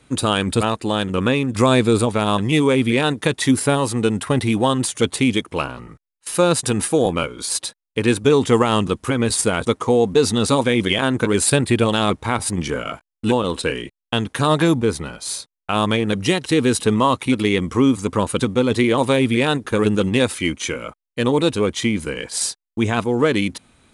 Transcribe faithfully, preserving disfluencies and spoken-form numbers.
Time to outline the main drivers of our new Avianca two thousand twenty-one strategic plan. First and foremost, it is built around the premise that the core business of Avianca is centered on our passenger, loyalty, and cargo business. Our main objective is to markedly improve the profitability of Avianca in the near future. In order to achieve this, we have already